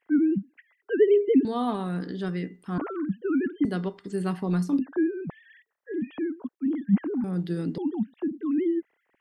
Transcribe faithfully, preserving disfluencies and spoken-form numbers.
Moi, heu, j'avais enfin, d'abord pour ces informations, heu, de dans